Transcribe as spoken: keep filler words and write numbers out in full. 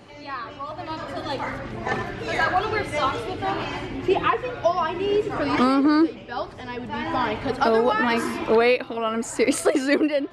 Yeah, roll them up to like, because I want to wear socks with them. See, I think all I need for these mm-hmm. is a belt and I would be fine. Because otherwise... Oh my, wait, hold on, I'm seriously zoomed in.